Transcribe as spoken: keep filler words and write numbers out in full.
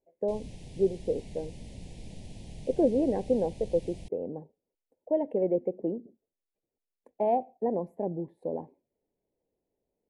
di education. E così è nato il nostro ecosistema. Quella che vedete qui è la nostra bussola.